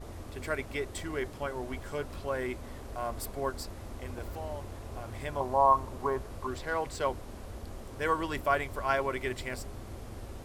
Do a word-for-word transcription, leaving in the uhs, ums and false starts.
to try to get to a point where we could play um, sports in the fall, um, him along with Bruce Harreld. So they were really fighting for Iowa to get a chance